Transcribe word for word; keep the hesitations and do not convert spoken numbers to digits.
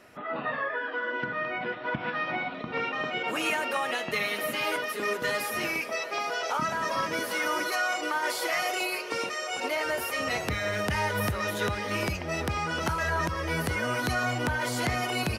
We are gonna dance into the sea. All I want is you, you're my sherry. Never seen a girl that's so jolly. All I want is you, you're my sherry.